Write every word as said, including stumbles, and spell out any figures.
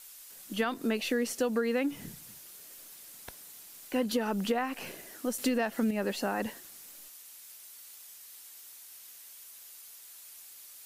Jump, make sure he's still breathing. Good job, Jack. Let's do that from the other side.